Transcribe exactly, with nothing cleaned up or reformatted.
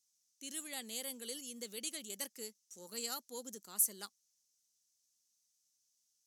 திருவிழா நேரங்களில் இந்த வெடிகள் எதற்கு? புகையா போகுது காசெல்லாம்.